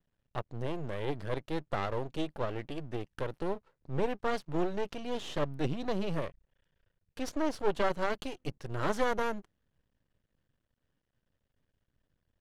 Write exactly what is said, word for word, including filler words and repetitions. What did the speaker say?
अपने नए घर के तारों की क्वालिटी देखकर तो मेरे पास बोलने के लिए शब्द ही नहीं है। किसने सोचा था कि इतना ज्यादा